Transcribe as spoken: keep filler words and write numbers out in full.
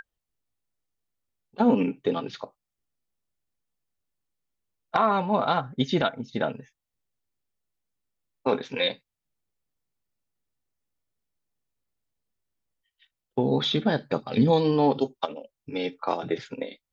ダウンって何ですか？ああー、もう、あ、一段、一段です。そうですね。東芝やったかな、日本のどっかのメーカーですね。